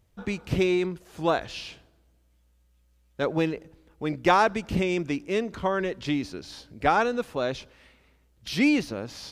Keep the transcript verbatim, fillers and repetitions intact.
became flesh, that when, when God became the incarnate Jesus, God in the flesh, Jesus